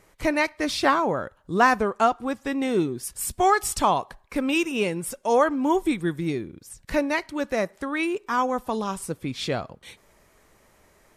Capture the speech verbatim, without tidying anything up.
Connect the Shower, lather up with the news, sports talk, comedians, or movie reviews. Connect with that three-hour philosophy show.